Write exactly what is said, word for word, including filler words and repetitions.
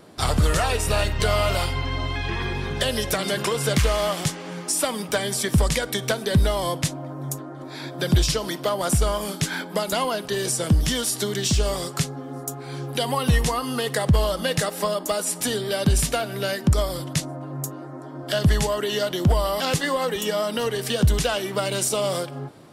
I could rise like dollar anytime I close the door. Sometimes you forget to turn the knob. Them they show me power song, but nowadays I'm used to the shock. Them only one make a ball, make a fall, but still I stand like God. Every warrior they war, every warrior know they fear to die by the sword.